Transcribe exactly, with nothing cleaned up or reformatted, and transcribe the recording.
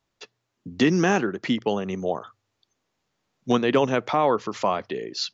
didn't matter to people anymore when they don't have power for five days.